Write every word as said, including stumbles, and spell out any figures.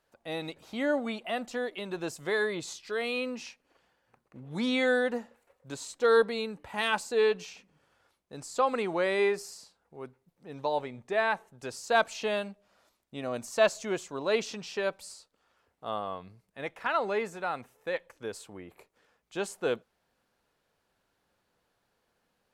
And here we enter into this very strange, weird, disturbing passage in so many ways, with involving death, deception, you know, incestuous relationships. Um, and it kind of lays it on thick this week. Just the